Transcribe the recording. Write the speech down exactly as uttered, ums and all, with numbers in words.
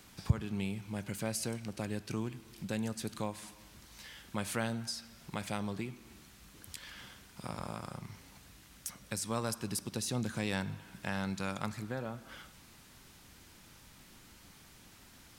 supported me, my professor, Natalia Trul, Daniel Tsvetkov, my friends, my family, uh, as well as the Disputación de Jaén and uh, Ángel Vera,